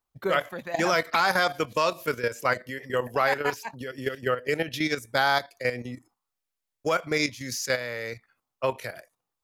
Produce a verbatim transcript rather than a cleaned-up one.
good right. for them. You're like, I have the bug for this. Like your, your writers, your, your your energy is back. And you, what made you say, okay,